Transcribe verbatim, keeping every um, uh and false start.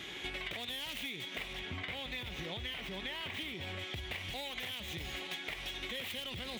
Onesi, Onesi, Onesi, Onesi, Onesi. Terceiro veloz.